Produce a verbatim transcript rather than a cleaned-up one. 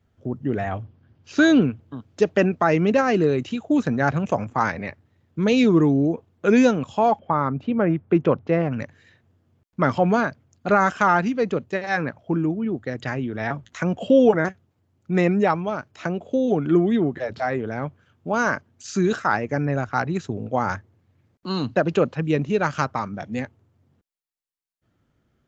พุธอยู่แล้วซึ่งจะเป็นไปไม่ได้เลยที่คู่สัญญาทั้งสองฝ่ายเนี่ยไม่รู้เรื่องข้อความที่มาไปจดแจ้งเนี่ยหมายความว่าราคาที่ไปจดแจ้งเนี่ยคุณรู้อยู่แก่ใจอยู่แล้วทั้งคู่นะเน้นย้ำว่าทั้งคู่รู้อยู่แก่ใจอยู่แล้วว่าซื้อขายกันในราคาที่สูงกว่าแต่ไปจดทะเบียนที่ราคาต่ำแบบเนี้ย